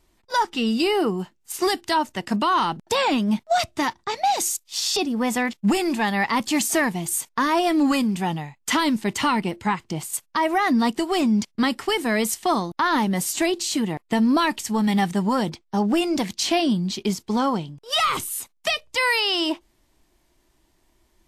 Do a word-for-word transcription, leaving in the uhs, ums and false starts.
Lucky you! Slipped off the kebab. Dang! What the? I missed! Shitty wizard. Windrunner at your service. I am Windrunner. Time for target practice. I run like the wind. My quiver is full. I'm a straight shooter. The markswoman of the wood. A wind of change is blowing. Yes! Victory!